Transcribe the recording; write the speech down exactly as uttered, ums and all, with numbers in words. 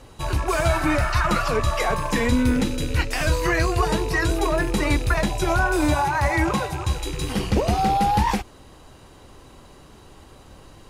Well, we're out of captain. Everyone just wants a better life.